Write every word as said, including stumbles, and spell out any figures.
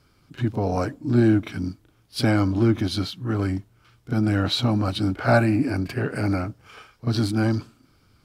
people like Luke and Sam. Luke has just really been there so much, and Patty and Ter- and uh, what's his name?